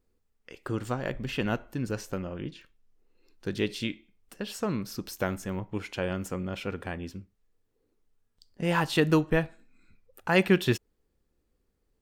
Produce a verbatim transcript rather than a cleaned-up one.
I kurwa, jakby się nad tym zastanowić, to dzieci też są substancją opuszczającą nasz organizm. Ja cię dupię. I Q czyste.